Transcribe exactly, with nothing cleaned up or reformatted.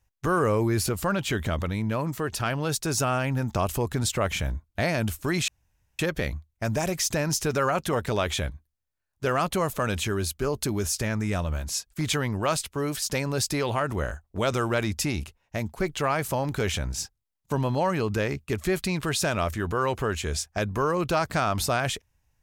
Burrow is a furniture company known for timeless design and thoughtful construction, and free shipping, and that extends to their outdoor collection. Their outdoor furniture is built to withstand the elements, featuring rust-proof stainless steel hardware, weather-ready teak, and quick-dry foam cushions. For Memorial Day, get fifteen percent off your Burrow purchase at burrow dot com slash